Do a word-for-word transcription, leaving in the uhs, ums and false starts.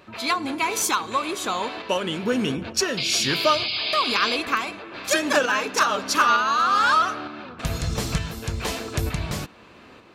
只要您敢小露一手，包您威名震十方。豆芽擂台，真的来找茬。